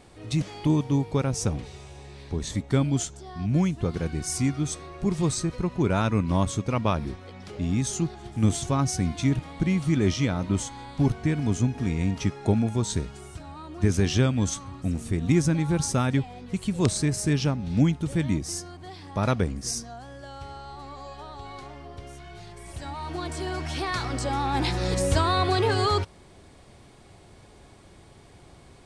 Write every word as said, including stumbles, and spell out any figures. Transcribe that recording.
de todo o coração, pois ficamos muito agradecidos por você procurar o nosso trabalho, e isso nos faz sentir privilegiados por termos um cliente como você. Desejamos um feliz aniversário e que você seja muito feliz. Parabéns!